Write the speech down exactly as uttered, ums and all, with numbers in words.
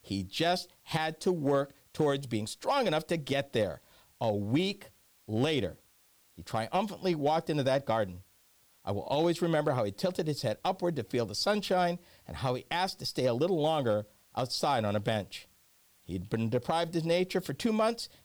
He just had to work towards being strong enough to get there. A week later, he triumphantly walked into that garden. I will always remember how he tilted his head upward to feel the sunshine and how he asked to stay a little longer outside on a bench. He'd been deprived of nature for two months,